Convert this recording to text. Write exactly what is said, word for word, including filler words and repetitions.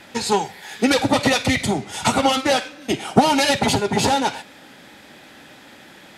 Yesu, nimekupa kila kitu. Akamwambia, wewe unaye bishana bishana.